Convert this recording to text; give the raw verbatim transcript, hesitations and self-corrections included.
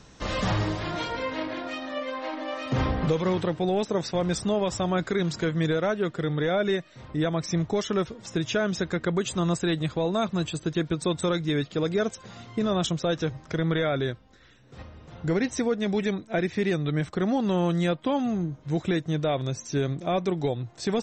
Доброе утро, полуостров. С вами снова самое крымское в мире радио «Крым Реалии». И я, Максим Кошелев. Встречаемся, как обычно, на средних волнах на частоте пятьсот сорок девять килогерц и на нашем сайте «Крым Реалии». Говорить сегодня будем о референдуме в Крыму, но не о том двухлетней давности, а о другом. В